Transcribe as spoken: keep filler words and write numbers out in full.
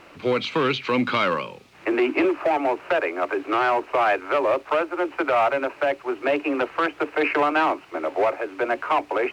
Reports first from Cairo. In the informal setting of his Nile-side villa, President Sadat, in effect, was making the first official announcement of what has been accomplished